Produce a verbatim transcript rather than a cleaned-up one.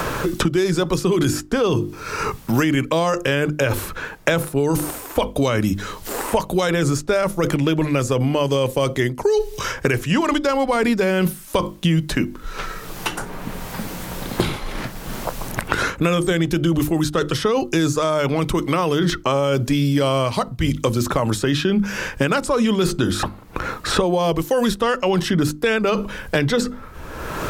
Today's episode is still rated R and F. F for Fuck Whitey. Fuck Whitey as a staff, record labeling as a motherfucking crew. And if you want to be down with Whitey, then fuck you too. Another thing I need to do before we start the show is I want to acknowledge uh, the uh, heartbeat of this conversation, and that's all you listeners. So uh, before we start, I want you to stand up and just